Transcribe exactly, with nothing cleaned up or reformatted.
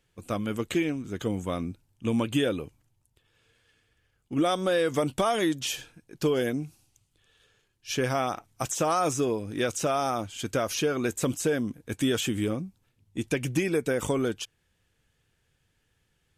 אותם מבקרים, זה כמובן לא מגיע לו. אולם ון פריג' טוען שההצעה הזו היא הצעה שתאפשר לצמצם את אי השוויון, היא תגדיל את היכולת